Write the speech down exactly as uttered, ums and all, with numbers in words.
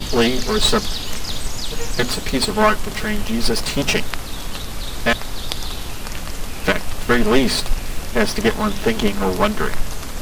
or it's a piece of art portraying Jesus' teaching. And in fact, at the very least, it has to get one thinking or wondering.